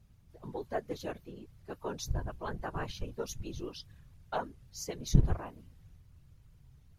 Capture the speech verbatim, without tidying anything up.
envoltat de jardí que consta de planta baixa i dos pisos amb semisoterrani.